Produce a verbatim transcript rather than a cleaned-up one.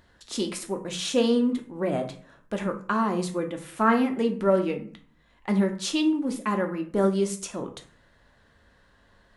cheeks were a shamed red, but her eyes were defiantly brilliant, and her chin was at a rebellious tilt.